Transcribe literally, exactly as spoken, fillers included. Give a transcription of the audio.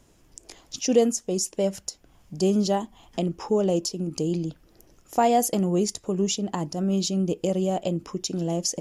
Students face theft, danger, and poor lighting daily. Fires and waste pollution are damaging the area and putting lives